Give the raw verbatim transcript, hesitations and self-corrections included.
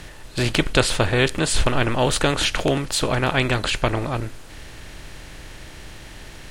Sie gibt das Verhältnis von einem Ausgangsstrom zu einer Eingangsspannung an.